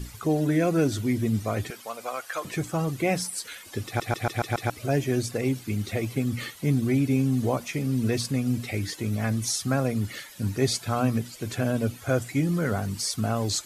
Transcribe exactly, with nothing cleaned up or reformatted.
Like all the others, we've invited one of our Culturefile guests to tap tap tap tap tap pleasures they've been taking in reading, watching, listening, tasting and smelling. And this time it's the turn of perfumer and smells